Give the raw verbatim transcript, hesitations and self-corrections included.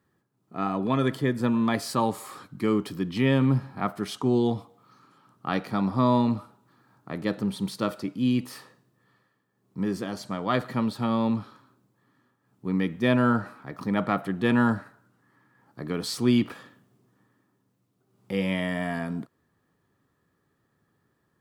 Uh, one of the kids and myself go to the gym after school. I come home. I get them some stuff to eat. Miz S, my wife, comes home. We make dinner. I clean up after dinner. I go to sleep. And